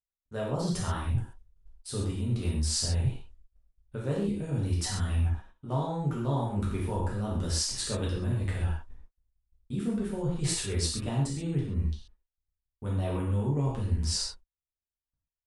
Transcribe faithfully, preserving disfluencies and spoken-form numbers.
There was a time, so the Indians say, a very early time, long, long before Columbus discovered America, even before histories began to be written, when there were no robins.